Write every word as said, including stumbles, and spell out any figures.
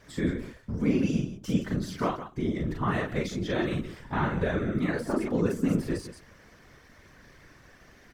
to really deconstruct the entire patient journey. And um, you know, some people listening to this